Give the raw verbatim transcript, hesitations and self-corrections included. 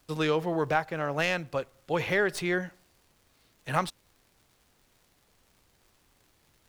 over, we're back in our land, but boy, Herod's here, and I'm